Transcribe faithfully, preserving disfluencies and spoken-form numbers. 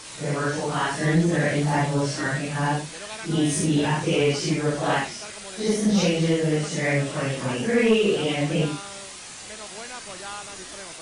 Their virtual classrooms that are inside Wilson Marketing Hub needs to be updated to reflect just some changes with Instagram twenty twenty-three, and I think